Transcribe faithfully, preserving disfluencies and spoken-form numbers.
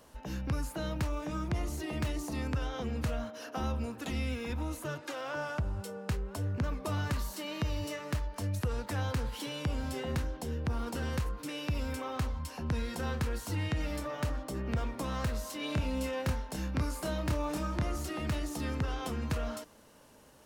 Мы с тобою вместе, вместе до утра, а внутри пустота. На баре синее, в стаканах химия падает мимо, ты так красива. На баре синее, мы с тобою вместе, вместе до утра.